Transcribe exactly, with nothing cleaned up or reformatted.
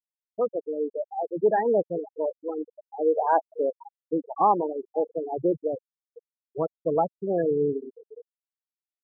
perfectly, but I was a good Anglican, of course, when I was asked to read the homily. The first thing I did was, what's the lectionary reading?